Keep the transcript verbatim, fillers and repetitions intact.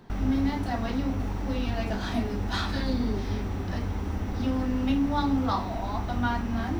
ไม่แน่ใจว่ายูคุยอะไรกับใครหรือเปล่ายูไม่ง่วงหรอประมาณนั้น